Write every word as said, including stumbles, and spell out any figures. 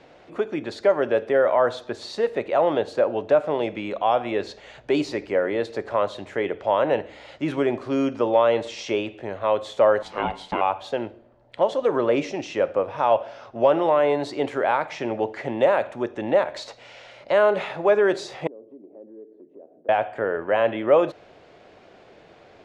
Quickly discovered that there are specific elements that will definitely be obvious basic areas to concentrate upon, and these would include the line's shape, you know, how it starts, how it stops, and also the relationship of how one line's interaction will connect with the next. And whether it's, you know, Jimi Hendrix or Jeff Beck or Randy Rhoads,